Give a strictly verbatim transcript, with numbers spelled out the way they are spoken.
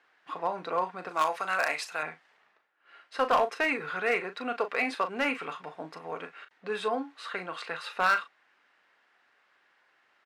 Gewoon droog met de mouw van haar ijstrui. Ze hadden al twee uur gereden toen het opeens wat nevelig begon te worden. De zon scheen nog slechts vaag